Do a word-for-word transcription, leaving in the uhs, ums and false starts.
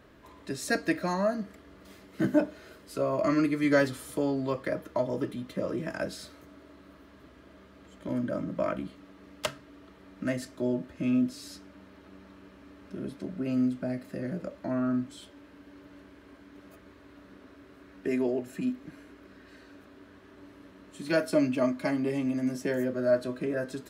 Decepticon. So I'm going to give you guys a full look at all the detail he has. Just going down the body. Nice gold paints. There's the wings back there, the arms. Big old feet. She's got some junk kind of hanging in this area, but that's okay. That's just